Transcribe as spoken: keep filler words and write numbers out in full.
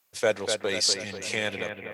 federal space in Canada.